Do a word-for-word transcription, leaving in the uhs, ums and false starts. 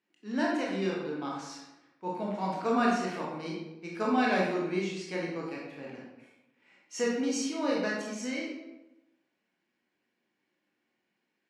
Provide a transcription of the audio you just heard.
l'intérieur de Mars pour comprendre comment elle s'est formée et comment elle a évolué jusqu'à l'époque actuelle. Cette mission est baptisée